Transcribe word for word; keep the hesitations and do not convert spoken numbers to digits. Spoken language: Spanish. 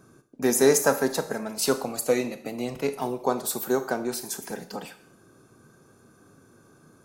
Desde esta fecha permaneció como estado independiente aun cuando sufrió cambios en su territorio.